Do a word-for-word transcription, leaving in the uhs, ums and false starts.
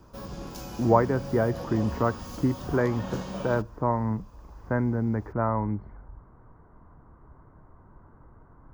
Why does the ice cream truck keep playing such sad song, Send in the Clowns?